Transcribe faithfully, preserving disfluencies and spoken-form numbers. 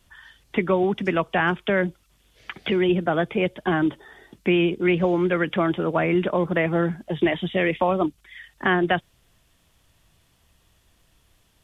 to go to be looked after, to rehabilitate and be rehomed or returned to the wild or whatever is necessary for them. And that's